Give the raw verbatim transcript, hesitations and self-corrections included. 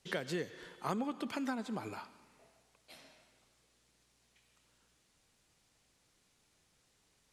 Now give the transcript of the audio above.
까지 아무것도 판단하지 말라.